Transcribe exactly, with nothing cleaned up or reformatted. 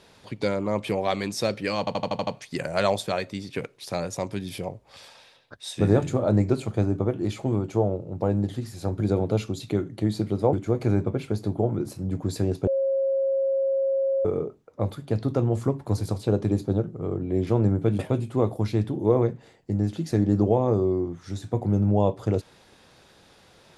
truc d'un nain, puis on ramène ça, puis hop, hop, hop, hop, hop, puis ah, là on se fait arrêter ici, tu vois. C'est c'est un peu différent. Bah d'ailleurs, tu C'est. vois, anecdote sur Casa de Papel, et je trouve, tu vois, on, on parlait de Netflix, et c'est un peu les avantages aussi qu'a qu'a eu cette plateforme. Tu vois, Casa de Papel, je sais pas si t'es au courant, mais c'est du coup série espagnole. euh, un truc qui a totalement flop quand c'est sorti à la télé espagnole. Euh, les gens n'aimaient pas du, pas du tout accrocher et tout. Ouais, ouais. Et Netflix a eu les droits, euh, je sais pas combien de mois après la